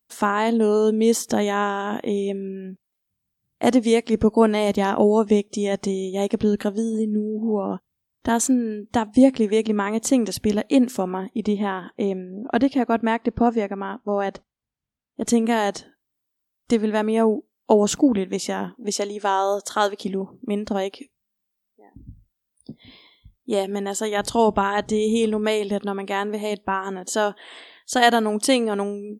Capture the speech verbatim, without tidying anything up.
fejle noget, mister jeg, øhm, er det virkelig på grund af, at jeg er overvægtig, at øh, jeg ikke er blevet gravid endnu, og der er, sådan, der er virkelig, virkelig mange ting, der spiller ind for mig i det her, øhm, og det kan jeg godt mærke, det påvirker mig, hvor at jeg tænker, at det vil være mere overskueligt, hvis jeg, hvis jeg lige vejede tredive kilo mindre, ikke? Ja. Ja, men altså, jeg tror bare, at det er helt normalt, at når man gerne vil have et barn, at så, så er der nogle ting og nogle